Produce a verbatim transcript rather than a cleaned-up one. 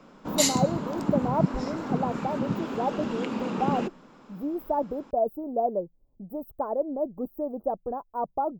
ਸਮਾਏ ਦੇ ਤਣਾਅਪੂਰਨ ਹਾਲਾਤਾਂ ਵਿੱਚ ਰੱਦ ਹੋਣ ਤੋਂ ਬਾਅਦ ਵੀ ਸਾਡੇ ਪੈਸੇ ਲੈ ਲਏ, ਜਿਸ ਕਾਰਨ ਮੈਂ ਗੁੱਸੇ ਵਿੱਚ ਆਪਣਾ ਆਪਾ